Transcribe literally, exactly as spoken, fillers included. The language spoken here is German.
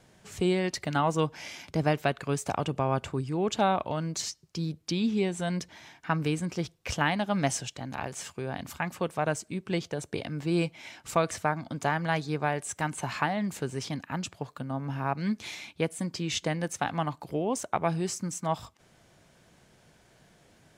fehlt. Genauso der weltweit größte Autobauer Toyota. Und die, die hier sind, haben wesentlich kleinere Messestände als früher. In Frankfurt war das üblich, dass B M W, Volkswagen und Daimler jeweils ganze Hallen für sich in Anspruch genommen haben. Jetzt sind die Stände zwar immer noch groß, aber höchstens noch